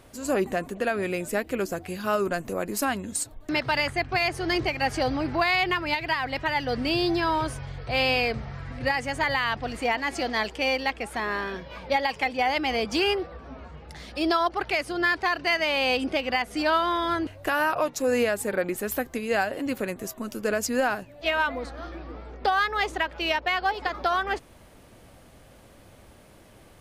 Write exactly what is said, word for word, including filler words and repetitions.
Sus habitantes de la violencia que los ha quejado durante varios años. Me parece pues una integración muy buena, muy agradable para los niños, eh, gracias a la Policía Nacional que es la que está y a la Alcaldía de Medellín. Y no, porque es una tarde de integración. Cada ocho días se realiza esta actividad en diferentes puntos de la ciudad. Llevamos toda nuestra actividad pedagógica, todo nuestro